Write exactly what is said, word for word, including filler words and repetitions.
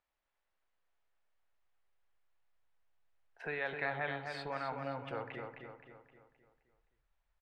Sí, Arcángel suena mucho aquí.